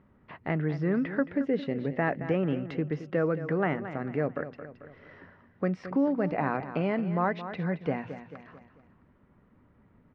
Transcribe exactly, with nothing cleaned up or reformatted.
and resumed her position without deigning to bestow a glance on Gilbert. When school went out, Anne marched to her desk,